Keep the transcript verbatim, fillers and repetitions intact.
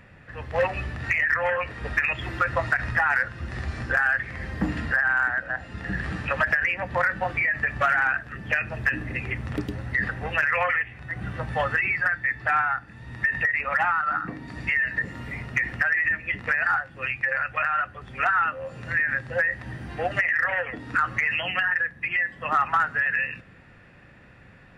Fue un error porque no supe contactar las, la, la, los mecanismos correspondientes para luchar contra el crimen. Ese fue un error, es una podrida que está deteriorada, que está dividida en mil pedazos y que va a dar por su lado. Entonces, fue un error, aunque no me arrepiento jamás de él.